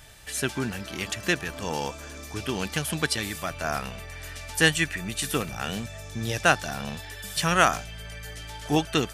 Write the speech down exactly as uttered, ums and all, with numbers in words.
서구난기 예측대배도 구도 장순부지하기 바당 전주 비미지조랑 녀다당 창라 국도